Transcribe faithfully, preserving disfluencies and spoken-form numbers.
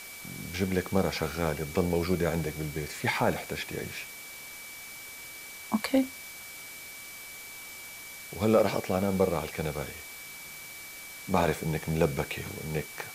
بجيب لك مرة شغالة تضل موجودة عندك بالبيت في حال احتجتي أي شيء. أوكي. وهلأ رح أطلع أنام برا على الكنباية. بعرف إنك ملبكة وإنك